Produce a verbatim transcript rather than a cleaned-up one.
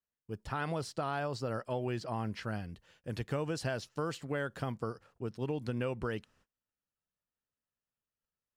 with timeless styles that are always on trend. And Tecovas has first wear comfort with little to no break.